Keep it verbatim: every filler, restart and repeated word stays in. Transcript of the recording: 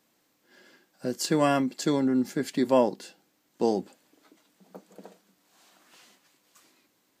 a two amp two hundred fifty volt bulb.